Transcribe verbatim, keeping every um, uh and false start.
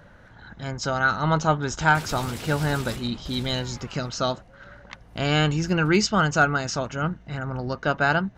And so now I'm on top of his tack, so I'm going to kill him, but he, he manages to kill himself. And he's going to respawn inside my assault drone, and I'm going to look up at him.